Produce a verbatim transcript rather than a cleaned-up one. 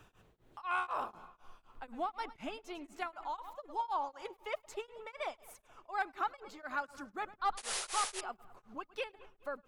Ah! I want my paintings down off the wall in fifteen minutes, or I'm coming to your house to rip up your copy of Quicken for